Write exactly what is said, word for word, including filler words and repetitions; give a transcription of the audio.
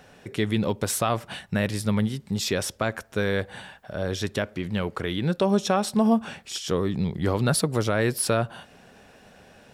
Він описав найрізноманітніші аспекти життя півдня України тогочасного, що ну, його внесок вважається